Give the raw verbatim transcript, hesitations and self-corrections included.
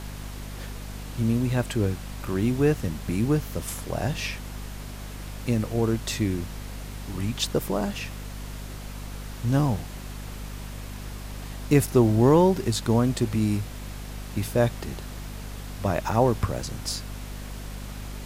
You mean we have to agree with and be with the flesh in order to reach the flesh? No. If the world is going to be affected by our presence,